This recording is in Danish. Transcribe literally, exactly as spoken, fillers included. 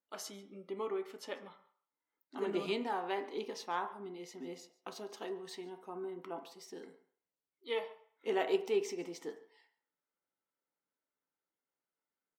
og sige, det må du ikke fortælle mig. Nå, men det er hende, der har valgt ikke at svare på min sms, og så tre uger senere komme med en blomst i stedet. Ja. Eller ikke, det er ikke sikkert i stedet.